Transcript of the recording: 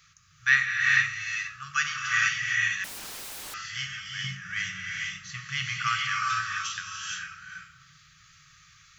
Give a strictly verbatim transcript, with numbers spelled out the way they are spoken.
Nobody cares simply because you are yourself.